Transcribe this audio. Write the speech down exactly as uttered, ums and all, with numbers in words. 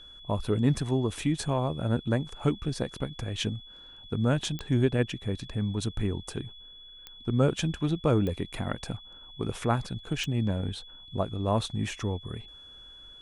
After an interval of futile and at length hopeless expectation, the merchant who had educated him was appealed to. The merchant was a bow-legged character, with a flat and cushiony nose, like the last new strawberry.